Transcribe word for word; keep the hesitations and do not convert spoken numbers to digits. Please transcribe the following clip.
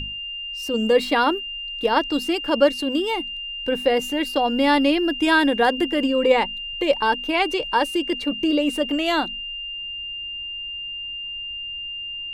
सुंदरश्याम, क्या तुसें खबर सुनी ऐ? प्रोफैसर सौम्या ने मतेहान रद्द करी ओड़ेआ ऐ ते आखेआ ऐ जे अस इक छुट्टी लेई सकने आं!